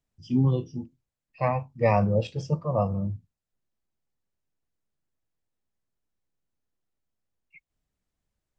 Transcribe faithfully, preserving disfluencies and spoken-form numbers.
Que moleque cagado, acho que essa é a palavra, né?